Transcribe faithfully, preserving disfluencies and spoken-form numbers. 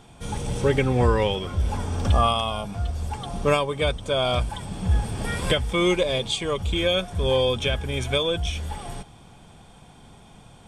friggin' world. Um, but no, we got uh, got food at Shirokiya, the little Japanese village.